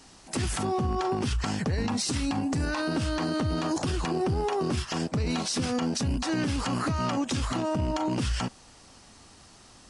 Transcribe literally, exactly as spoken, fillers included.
风任性的挥霍，每场争执和好之后。